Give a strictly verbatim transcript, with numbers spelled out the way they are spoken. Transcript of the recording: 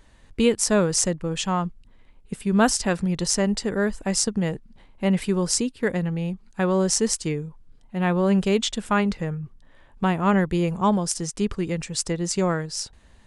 "Be it so," said Beauchamp. "If you must have me descend to earth, I submit, and if you will seek your enemy, I will assist you, and I will engage to find him, my honor being almost as deeply interested as yours."